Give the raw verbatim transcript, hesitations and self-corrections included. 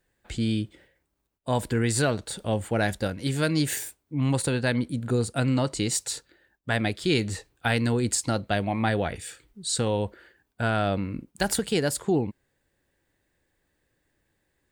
happy of the result of what I've done. Even if most of the time it goes unnoticed by my kid, I know it's not by my wife. So um, that's okay. That's cool.